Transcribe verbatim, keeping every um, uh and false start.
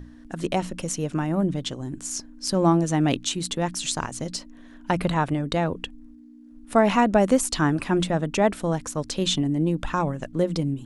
of the efficacy of my own vigilance, so long as I might choose to exercise it, I could have no doubt, for I had by this time come to have a dreadful exultation in the new power that lived in me.